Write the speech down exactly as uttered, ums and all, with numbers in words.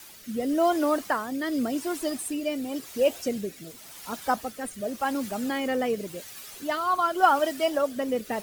ಎಲ್ಲೋ ನೋಡ್ತಾ ನನ್ ಮೈಸೂರ್ ಸಿಲ್ಕ್ ಸೀರೆ ಮೇಲ್ ಕೇಕ್ ಚೆಲ್ಬಿಟ್ಲು. ಅಕ್ಕಪಕ್ಕ ಸ್ವಲ್ಪನೂ ಗಮನ ಇರಲ್ಲ ಇವ್ರಿಗೆ. ಯಾವಾಗ್ಲೂ ಅವ್ರದ್ದೇ ಲೋಕದಲ್ಲಿರ್ತಾರೆ.